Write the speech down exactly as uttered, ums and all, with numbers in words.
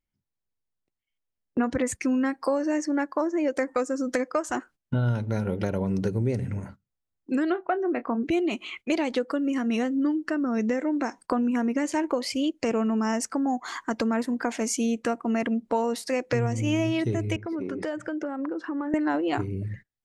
No, pero es que una cosa es una cosa y otra cosa es otra cosa. Ah, claro, claro, cuando te conviene, ¿no? No, no, cuando me conviene. Mira, yo con mis amigas nunca me voy de rumba. Con mis amigas salgo, sí, pero nomás como a tomarse un cafecito, a comer un postre, pero así de Mm, irte a ti sí, como tú sí, te sí, vas con tus amigos jamás en la vida. sí.